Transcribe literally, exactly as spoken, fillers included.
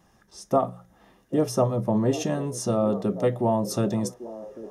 start. You have some information, uh, the background settings.